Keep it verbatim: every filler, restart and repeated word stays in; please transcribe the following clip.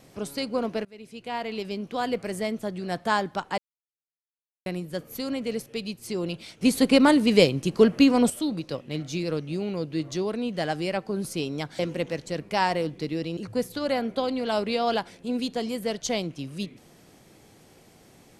Proseguono per verificare l'eventuale presenza di una talpa all'organizzazione delle spedizioni, visto che malviventi colpivano subito, nel giro di uno o due giorni, dalla vera consegna. Sempre per cercare ulteriori, il questore Antonio Lauriola invita gli esercenti vittime